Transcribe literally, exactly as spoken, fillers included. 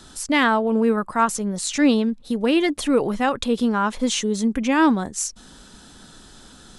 Now, when we were crossing the stream, he waded through it without taking off his shoes and pajamas.